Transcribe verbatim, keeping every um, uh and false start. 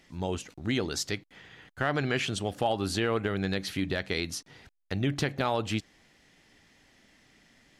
most realistic. Carbon emissions will fall to zero during the next few decades, and new technologies